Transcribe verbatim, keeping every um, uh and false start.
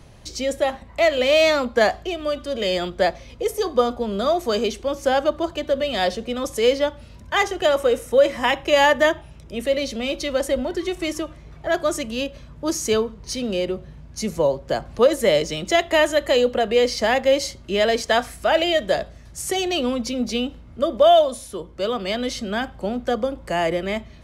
Justiça é lenta e muito lenta. E se o banco não foi responsável, porque também acho que não seja, acho que ela foi, foi hackeada, infelizmente vai ser muito difícil ela conseguir o seu dinheiro de volta. Pois é, gente, a casa caiu para Bia Chagas e ela está falida, sem nenhum din-din no bolso, pelo menos na conta bancária, né?